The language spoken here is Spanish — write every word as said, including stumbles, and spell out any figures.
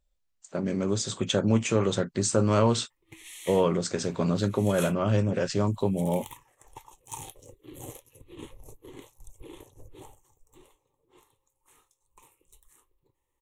También me gusta escuchar mucho los artistas nuevos o los que se conocen como de la nueva generación, como